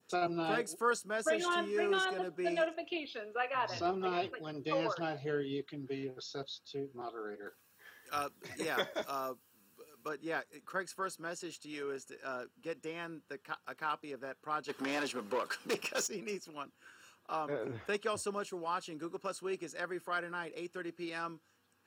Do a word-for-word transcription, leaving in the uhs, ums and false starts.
Some night, Craig's first message on, to you is going to be the notifications. I got it. Some night like when Dan's not here, you can be a substitute moderator. Uh, yeah, uh, but yeah, Craig's first message to you is to uh, get Dan the co- a copy of that project management book because he needs one. Um, thank you all so much for watching. Google Plus Week is every Friday night, eight thirty p.m.